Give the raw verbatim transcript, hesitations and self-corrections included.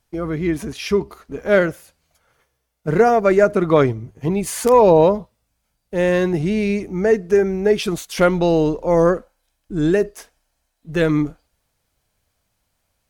over here says shook the earth. Ra vayater goyim, and he saw, and he made the nations tremble, or let them